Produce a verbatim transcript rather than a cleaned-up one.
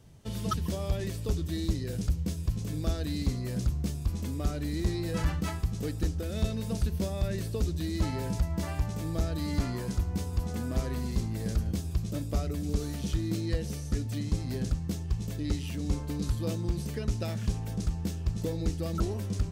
Não se faz todo dia. Maria, Maria. Oitenta anos não se faz todo dia. Maria, Maria. Amparo, hoje é seu dia e juntos vamos cantar com muito amor.